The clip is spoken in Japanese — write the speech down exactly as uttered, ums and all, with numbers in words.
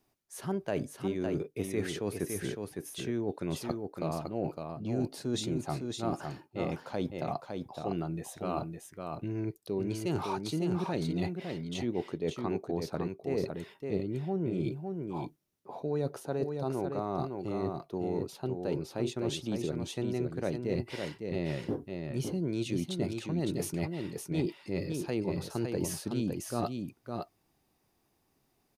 さんたいっていう エスエフ 小説、中国の作家の劉通信さんが書いた本なんですが、うんとにせんはちねんぐらいにね、中国で刊行されて、日本に翻訳されたのが、えー、とさんたいの最初のシリーズがにせんねんくらいで、えー、にせんにじゅういちねん、去年ですね、に、えー、最後のさんたいスリーが